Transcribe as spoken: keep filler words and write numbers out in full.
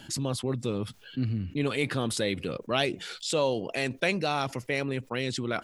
six months worth of, mm-hmm. you know, income saved up, right? So, and thank God for family and friends who were like,